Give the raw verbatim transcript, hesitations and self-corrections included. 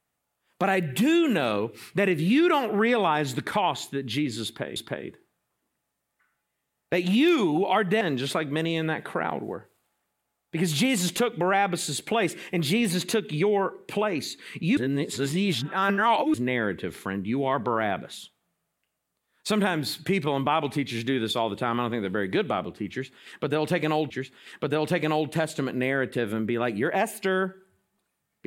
But I do know that if you don't realize the cost that Jesus pays, paid, that you are dead, just like many in that crowd were. Because Jesus took Barabbas' place, and Jesus took your place. You, and this is narrative, friend. You are Barabbas. Sometimes people and Bible teachers do this all the time. I don't think they're very good Bible teachers, but they'll take an old, but they'll take an Old Testament narrative and be like, "You're Esther."